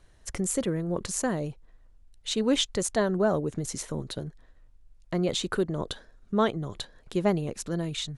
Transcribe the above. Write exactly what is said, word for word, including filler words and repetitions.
considering what to say. She wished to stand well with Missus Thornton, and yet she could not, might not, give any explanation.